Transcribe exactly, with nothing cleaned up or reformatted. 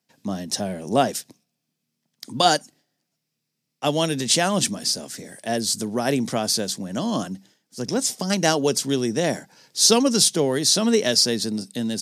my entire life. But I wanted to challenge myself here. As the writing process went on, it's like, let's find out what's really there. Some of the stories, some of the essays in, the, in this